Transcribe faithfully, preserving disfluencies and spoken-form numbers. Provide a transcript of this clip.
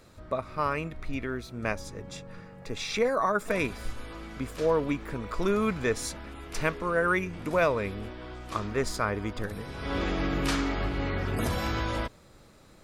behind Peter's message to share our faith before we conclude this temporary dwelling on this side of eternity.